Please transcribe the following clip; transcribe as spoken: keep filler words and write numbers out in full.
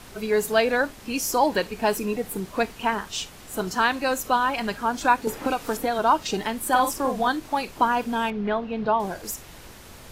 Years later, he sold it because he needed some quick cash. Some time goes by and the contract is put up for sale at auction and sells for one point five nine million dollars.